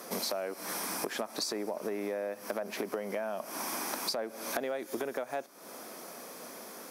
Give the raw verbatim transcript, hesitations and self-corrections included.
and so we shall have to see what they uh, eventually bring out. So anyway, we're going to go ahead.